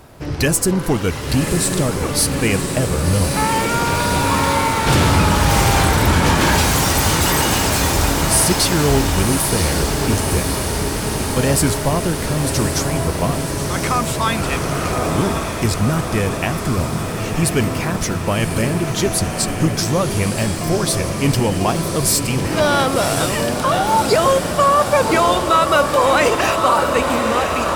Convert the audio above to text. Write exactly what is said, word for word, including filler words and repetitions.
Destined for the deepest darkness they have ever known. Six-year-old Willie Fair is dead. But as his father comes to retrieve the body, I can't find him. Willie is not dead after all. He's been captured by a band of gypsies who drug him and force him into a life of stealing. Mama! Oh, you're far from your mama, boy. I think you might be